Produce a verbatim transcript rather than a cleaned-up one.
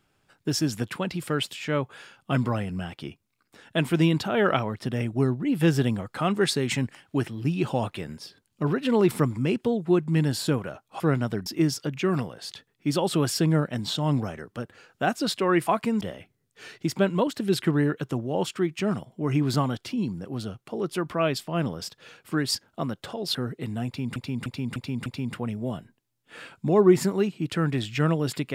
This is the twenty-first show. I'm Brian Mackey. And for the entire hour today, we're revisiting our conversation with Lee Hawkins. Originally from Maplewood, Minnesota, for another is a journalist. He's also a singer and songwriter, but that's a story for Hawkins' day. He spent most of his career at the Wall Street Journal, where he was on a team that was a Pulitzer Prize finalist for his on the Tulsa in nineteen twenty-one. More recently, he turned his journalistic